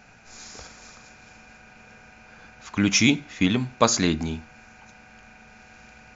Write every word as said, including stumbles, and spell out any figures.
включи фильм последний